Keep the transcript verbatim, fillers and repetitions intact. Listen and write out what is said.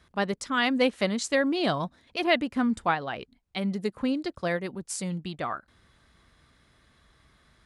By the time they finished their meal, it had become twilight, and the queen declared it would soon be dark.